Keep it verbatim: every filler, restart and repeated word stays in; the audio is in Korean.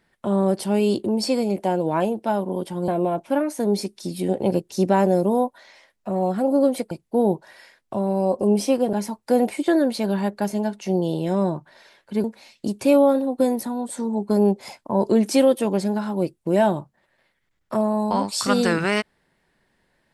어, 저희 음식은 일단 와인바로 정 아마 프랑스 음식 기준, 그러니까 기반으로 어, 한국 음식 있고, 어, 음식은 섞은 퓨전 음식을 할까 생각 중이에요. 그리고 이태원 혹은 성수 혹은 어, 을지로 쪽을 생각하고 있고요. 어, 어, 그런데 혹시 왜